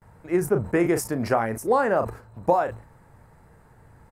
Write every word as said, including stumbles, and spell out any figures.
is the biggest in Giants lineup, but